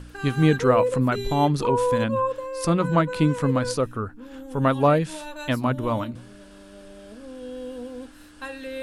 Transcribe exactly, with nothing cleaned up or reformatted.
Give me a draught from thy palms, O Finn, son of my king, from my succor, for my life and my dwelling.